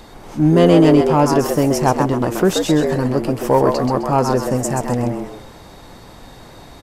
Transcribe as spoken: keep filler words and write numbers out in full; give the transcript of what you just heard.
Many, many positive things happened in my first year, and I'm looking forward to more positive things happening